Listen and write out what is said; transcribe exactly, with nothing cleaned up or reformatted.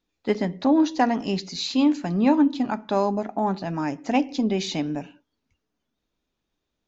De tentoanstelling is te sjen fan njoggentjin oktober oant en mei trettjin desimber.